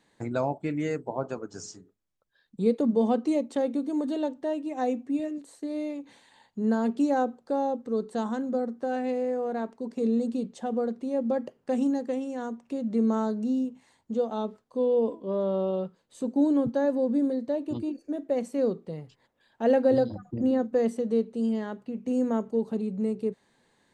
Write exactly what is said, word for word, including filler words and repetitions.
महिलाओं के लिए बहुत जबरदस्ती। ये तो बहुत ही अच्छा है, क्योंकि मुझे लगता है कि आईपीएल से ना कि आपका प्रोत्साहन बढ़ता है और आपको खेलने की इच्छा बढ़ती है, बट कहीं ना कहीं आपके दिमागी जो आपको अ, सुकून होता है वो भी मिलता है, क्योंकि इसमें पैसे होते हैं। अलग अलग हम्म, कंपनियां पैसे देती हैं, आपकी टीम आपको खरीदने के